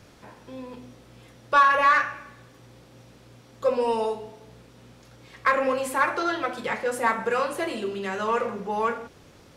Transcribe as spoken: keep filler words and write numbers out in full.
para como armonizar todo el maquillaje, o sea, bronzer, iluminador, rubor.